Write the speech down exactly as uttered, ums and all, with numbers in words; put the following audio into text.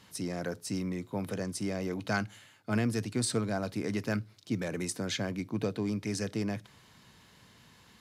Ciára című konferenciája után a Nemzeti Közszolgálati Egyetem Kiberbiztonsági Kutatóintézetének